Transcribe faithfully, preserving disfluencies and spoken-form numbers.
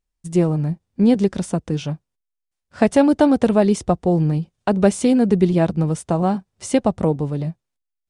сделаны не для красоты же. Хотя мы там оторвались по полной, от бассейна до бильярдного стола, все попробовали.